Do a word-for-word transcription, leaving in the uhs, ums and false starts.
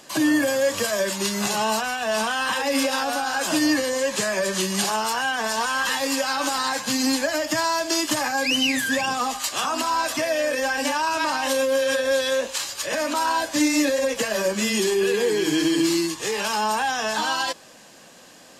Dire che mi ai ama dire che mi ai ama dire che mi che mi sia ama che ama e e ma dire che mi